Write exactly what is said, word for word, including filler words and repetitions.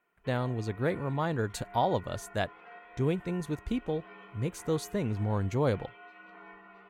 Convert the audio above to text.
Down was a great reminder to all of us that doing things with people makes those things more enjoyable.